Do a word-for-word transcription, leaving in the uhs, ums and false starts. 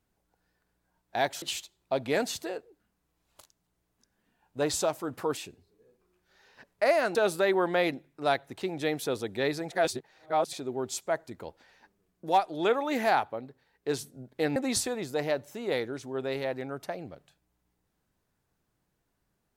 actually against it, they suffered persecution. And as they were made, like the King James says, a gazing to the word spectacle. What literally happened is in these cities they had theaters where they had entertainment.